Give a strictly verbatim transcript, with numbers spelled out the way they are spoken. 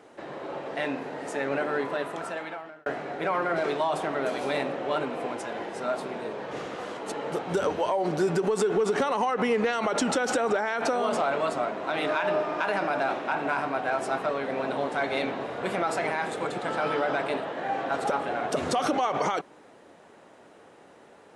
And said whenever we played Ford Center, we don't remember we don't remember that we lost, remember that we win, won in the Ford Center. So that's what we did. The, the, um, the, was it was it kind of hard being down by two touchdowns at halftime? It was hard. It was hard. I mean, I didn't I didn't have my doubt. I did not have my doubts. I felt we were going to win the whole entire game. We came out second half, scored two touchdowns, we were right back in it. I was confident. Talk about how